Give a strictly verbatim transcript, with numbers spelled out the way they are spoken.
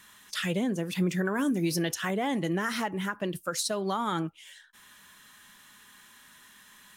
tight ends. Every time you turn around, they're using a tight end. And that hadn't happened for so long.